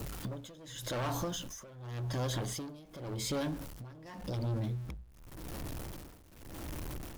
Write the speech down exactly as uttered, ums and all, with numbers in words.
Muchos de sus trabajos fueron adaptados al cine, televisión, manga y anime.